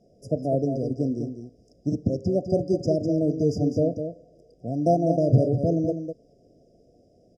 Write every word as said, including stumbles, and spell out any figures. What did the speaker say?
రావడం జరిగింది. ఇది ప్రతి ఒక్కరికి చేరాలనే ఉద్దేశంతో వంద నూట యాభై రూపాయలు